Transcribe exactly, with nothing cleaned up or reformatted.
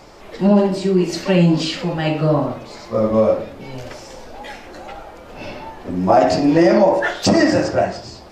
Mon Dieu is French for my God. For God. Yes. In the mighty name of Jesus Christ.